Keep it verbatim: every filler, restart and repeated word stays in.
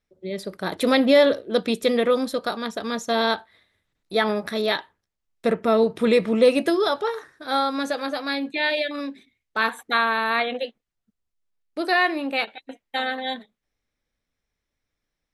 Dia suka. Cuman dia lebih cenderung suka masak-masak yang kayak berbau bule-bule gitu apa? Eh, masak-masak manja yang pasta yang kayak bukan yang kayak pasta.